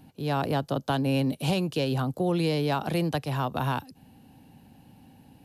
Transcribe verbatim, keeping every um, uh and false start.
ja, ja tota niin, henki ei ihan kulje ja rintakehä on vähän